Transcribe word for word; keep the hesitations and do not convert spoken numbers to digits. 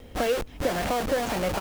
เฮ้ยอย่ามาโทษเพื่อนฉันเลย